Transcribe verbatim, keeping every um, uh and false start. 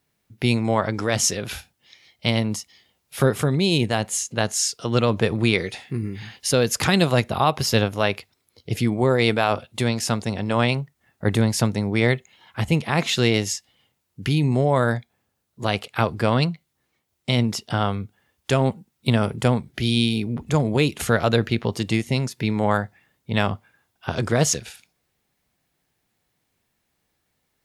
being more aggressive. And for for me, that's that's a little bit weird. Mm-hmm. So it's kind of like the opposite of like, if you worry about doing something annoying or doing something weird, I think actually is be more like outgoing and um, don't, you know, don't be, don't wait for other people to do things. Be more, you know, uh, aggressive.